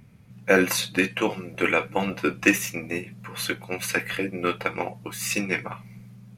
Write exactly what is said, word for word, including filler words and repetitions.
Elle se détourne de la bande dessinée pour se consacrer notamment au cinéma.